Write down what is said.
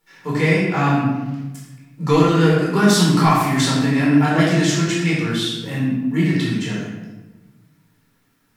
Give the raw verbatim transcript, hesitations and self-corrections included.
Okay, um, go to the go have some coffee or something, and I'd like you to switch papers and read it to each other.